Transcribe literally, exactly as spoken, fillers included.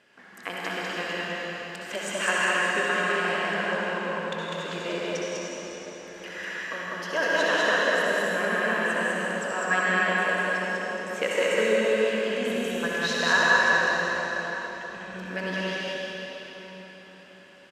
Eine Festhaltung für meine Erinnerung und für die Welt. Und ja, ich dachte, das ist meine, das war meine Erinnerung. Sehr, sehr früh in diesem Thema gestartet. Wenn ich mich